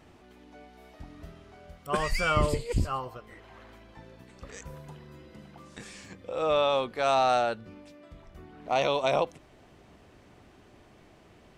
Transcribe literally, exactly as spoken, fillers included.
Also, Alvin. Oh God. I hope. I hope.